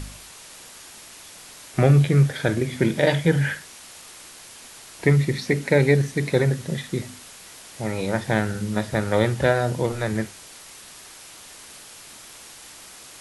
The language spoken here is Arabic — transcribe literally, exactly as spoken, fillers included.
ممكن تخليك في الآخر تمشي في سكة غير السكة اللي أنت كنت ماشي فيها. يعني مثلا مثلا لو أنت قلنا إن